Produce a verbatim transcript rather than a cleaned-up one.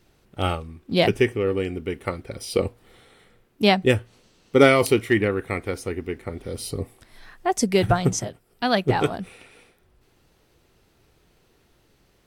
Um, yeah. Particularly in the big contests. So, yeah. Yeah. But I also treat every contest like a big contest. So that's a good mindset. I like that one.